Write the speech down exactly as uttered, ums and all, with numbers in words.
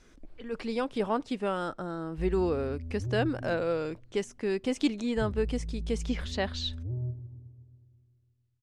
Le client qui rentre, qui veut un, un vélo euh, custom, euh, qu'est-ce que, qu'est-ce qu'il guide un peu, qu'est-ce qu'il, qu'est-ce qu'il recherche ?